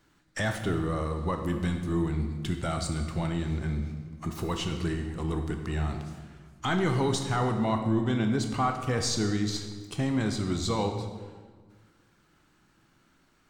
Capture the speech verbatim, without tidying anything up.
after uh, what we've been through in two thousand twenty and, and unfortunately a little bit beyond. I'm your host, Howard Mark Rubin, and this podcast series came as a result